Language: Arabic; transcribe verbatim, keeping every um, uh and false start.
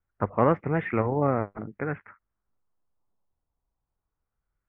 طب خلاص ماشي لو هو كده قشطة.